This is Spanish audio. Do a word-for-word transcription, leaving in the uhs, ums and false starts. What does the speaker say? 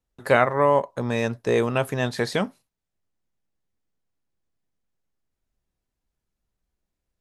carro mediante una financiación.